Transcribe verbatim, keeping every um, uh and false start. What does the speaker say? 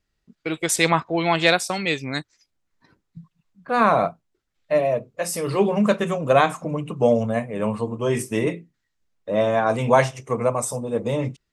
Pelo que eu sei, marcou uma geração mesmo, né? Cara, é, assim, o jogo nunca teve um gráfico muito bom, né? Ele é um jogo dois D, é, a linguagem de programação dele é bem